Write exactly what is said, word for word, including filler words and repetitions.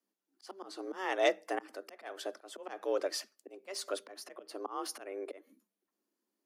Samas on mäele ette nähtud tegevused ka suvekoudeks ning keskus peaks tegutsema aasta ringi.